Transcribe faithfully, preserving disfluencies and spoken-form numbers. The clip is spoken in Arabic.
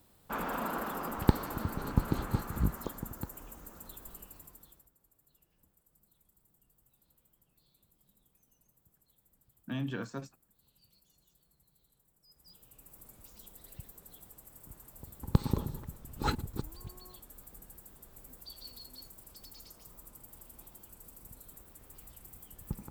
نينجا اساسا.